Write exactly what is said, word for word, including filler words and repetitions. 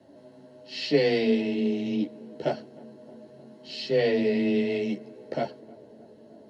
shape, shape.